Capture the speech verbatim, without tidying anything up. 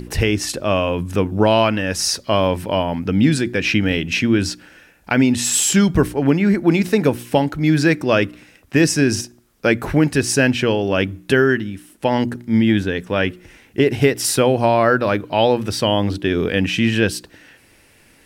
taste of the rawness of um, the music that she made. She was, I mean, super. When you when you think of funk music, like this is like quintessential, like dirty funk music. Like it hits so hard, like all of the songs do, and she's just.